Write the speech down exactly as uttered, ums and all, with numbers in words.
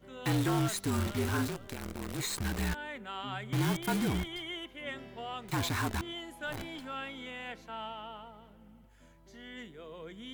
En lång stund blev han liggande och lyssnade. Men allt var lugnt. Kanske hade han